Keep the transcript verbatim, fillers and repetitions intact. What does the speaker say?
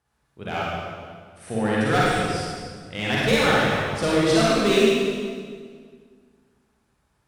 without four interruptions. And I can't right now. So you're stuck with me.